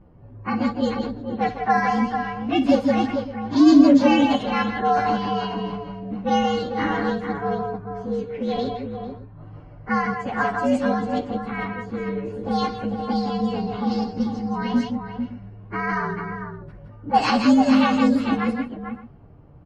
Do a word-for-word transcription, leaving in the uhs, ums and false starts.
I repeat, the fine, ridiculous, and the very example and very um, to create, um, to also always take the time to stand for the fans and paint each one. Um, but I think I have